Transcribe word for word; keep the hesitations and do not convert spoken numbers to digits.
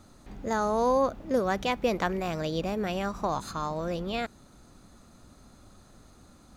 แล้วหรือว่าแกเปลี่ยนตำแหน่งอะไรอย่างงี้ได้ไหมอะขอเขาอะไรเงี้ย